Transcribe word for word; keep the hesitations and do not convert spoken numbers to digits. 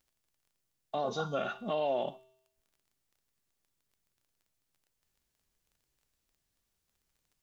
哦，真的哦，